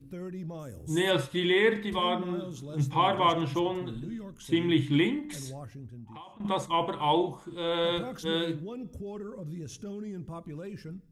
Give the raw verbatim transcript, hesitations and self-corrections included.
Nee, also die Lehrer, die waren, ein paar waren schon ziemlich links, haben das aber auch äh, äh,